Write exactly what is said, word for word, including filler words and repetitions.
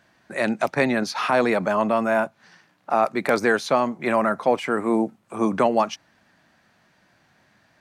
And opinions highly abound on that uh, because there's some, you know, in our culture who, who don't want